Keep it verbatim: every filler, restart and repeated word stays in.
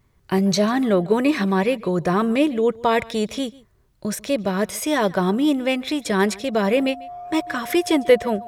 अनजान लोगों ने हमारे गोदाम में लूट पाट की थी, उसके बाद से आगामी इन्वेंट्री जाँच के बारे में मैं काफ़ी चिंतित हूँ।